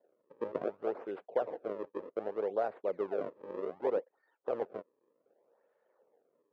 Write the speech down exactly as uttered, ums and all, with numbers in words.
versus questions, which is a little less, but they're good at some of